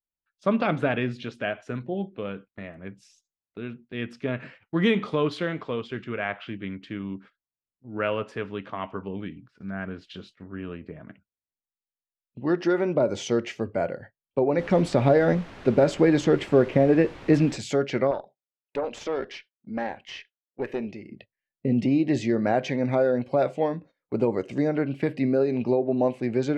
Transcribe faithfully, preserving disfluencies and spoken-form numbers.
Sometimes that is just that simple, but man, it's it's gonna we're getting closer and closer to it actually being two relatively comparable leagues, and that is just really damning. We're driven by the search for better, but when it comes to hiring, the best way to search for a candidate isn't to search at all. Don't search, match with Indeed. Indeed is your matching and hiring platform with over three hundred fifty million global monthly visitors